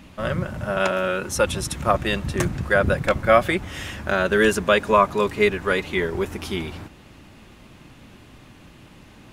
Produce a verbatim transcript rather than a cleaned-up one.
Uh, such as to pop in to grab that cup of coffee. Uh, there is a bike lock located right here with the key.